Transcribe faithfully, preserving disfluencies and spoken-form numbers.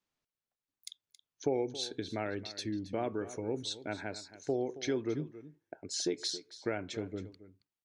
Forbes is married to Barbara Forbes and has four children and six grandchildren.